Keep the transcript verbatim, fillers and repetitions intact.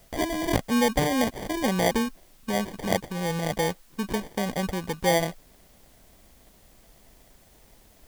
He just then entered the bed.